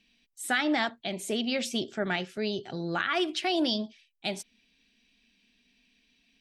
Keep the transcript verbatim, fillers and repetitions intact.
Sign up and save your seat for my free live training and